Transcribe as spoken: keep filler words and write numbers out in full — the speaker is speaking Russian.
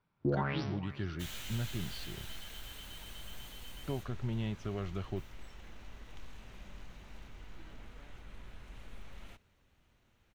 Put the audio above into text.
Как вы будете жить на пенсии? То, как меняется ваш доход.